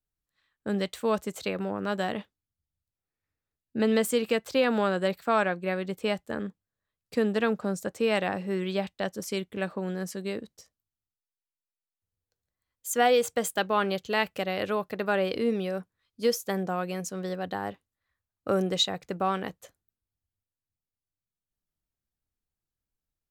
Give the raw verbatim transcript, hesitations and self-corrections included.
under två till tre månader. Men med cirka tre månader kvar av graviditeten kunde de konstatera hur hjärtat och cirkulationen såg ut. Sveriges bästa barnhjärtläkare råkade vara i Umeå just den dagen som vi var där och undersökte barnet.